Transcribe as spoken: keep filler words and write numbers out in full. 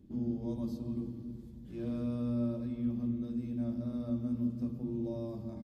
ورسوله يا أيها الذين آمنوا اتقوا الله